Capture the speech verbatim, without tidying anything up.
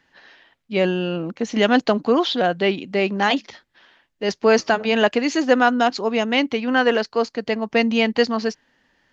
y el que se llama el Tom Cruise, la Day, Day Night. Después también la que dices de Mad Max, obviamente, y una de las cosas que tengo pendientes, no sé